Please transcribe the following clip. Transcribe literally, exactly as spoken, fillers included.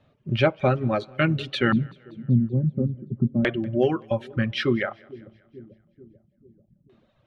Japan was undeterred and went on to occupy the whole of Manchuria.